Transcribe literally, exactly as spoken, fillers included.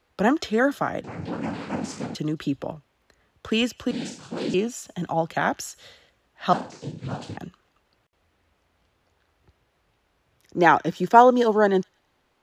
but I'm terrified to new people. Please, please, please, in all caps, help. Now, if you follow me over on